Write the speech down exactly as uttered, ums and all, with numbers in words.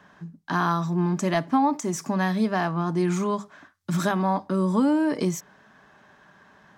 à remonter la pente ? Est-ce qu'on arrive à avoir des jours vraiment heureux ? Est-ce...